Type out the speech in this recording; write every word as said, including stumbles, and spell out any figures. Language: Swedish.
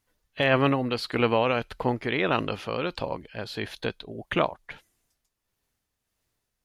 Även om det skulle vara ett konkurrerande företag är syftet oklart.